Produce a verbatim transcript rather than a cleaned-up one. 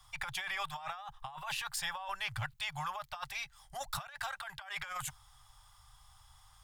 કચેરીઓ દ્વારા આવશ્યક સેવાઓની ઘટતી ગુણવત્તાથી હું ખરેખર કંટાળી ગયો છું.